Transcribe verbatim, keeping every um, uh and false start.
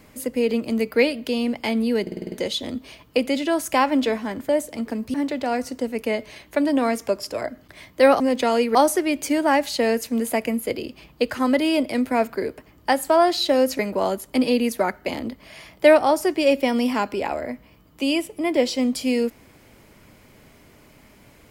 participating in the Great Game N U edition, a digital scavenger hunt and compete one hundred dollars certificate from the Norris Bookstore. There will the Jolly also be two live shows from the Second City, a comedy and improv group, as well as shows from Ringwalds, an eighties rock band. There will also be a family happy hour. These, in addition to